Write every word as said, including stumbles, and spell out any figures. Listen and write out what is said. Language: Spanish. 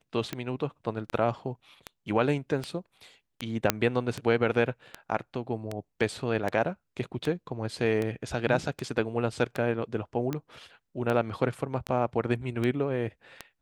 doce minutos, donde el trabajo igual es intenso y también donde se puede perder harto como peso de la cara, que escuché, como ese, esas Mm. grasas que se te acumulan cerca de, lo- de los pómulos. Una de las mejores formas para poder disminuirlo es